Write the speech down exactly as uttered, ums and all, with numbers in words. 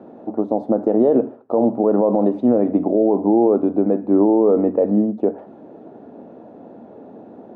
Donc au sens matériel, comme on pourrait le voir dans les films avec des gros robots de deux mètres de haut, métalliques.